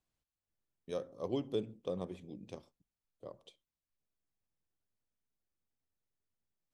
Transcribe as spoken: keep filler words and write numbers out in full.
ja, erholt bin, dann habe ich einen guten Tag gehabt.